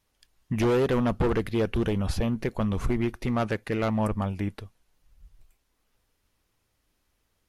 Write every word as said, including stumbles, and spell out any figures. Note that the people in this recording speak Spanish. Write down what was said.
Yo era una pobre criatura inocente cuando fui víctima de aquel amor maldito.